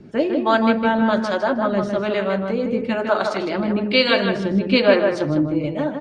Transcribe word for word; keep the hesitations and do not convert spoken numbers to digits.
चाहिँ म नेपालमा छँदा मलाई सबैले भन्थे यतिखेर त अस्ट्रेलियामा निकै गर्मी छ निकै गर्मी छ भन्थे हैन